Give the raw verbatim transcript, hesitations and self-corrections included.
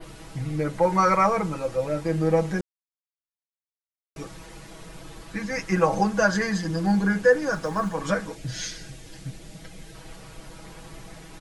me pongo a grabarme lo que voy haciendo durante... Sí, sí, y lo junta así, sin ningún criterio, a tomar por saco.